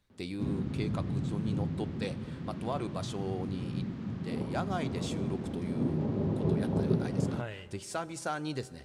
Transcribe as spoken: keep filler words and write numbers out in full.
っていう計画書にのっとって、まあ、とある場所に行って野外で収録ということをやったではないですか、はい、で久々にですね